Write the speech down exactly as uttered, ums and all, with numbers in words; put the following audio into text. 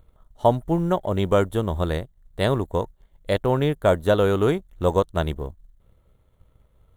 সম্পূৰ্ণ অনিবাৰ্য নহ'লে তেওঁলোকক এটৰ্নীৰ কাৰ্যালয়লৈ লগত নানিব।